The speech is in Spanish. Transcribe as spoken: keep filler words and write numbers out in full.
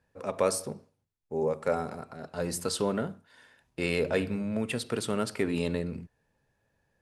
a Pasto o acá a, a esta zona, eh, hay muchas personas que vienen